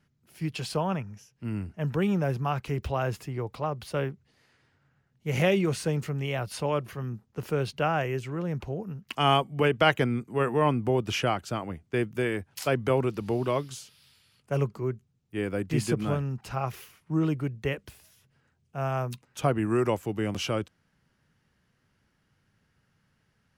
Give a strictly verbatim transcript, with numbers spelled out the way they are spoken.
future signings mm. and bringing those marquee players to your club. So, yeah, how you're seen from the outside from the first day is really important. Uh, we're back in. We're we're on board the Sharks, aren't we? They they they belted the Bulldogs. They look good. Yeah, they did. Discipline, didn't they? Tough, really good depth. Um, Toby Rudolph will be on the show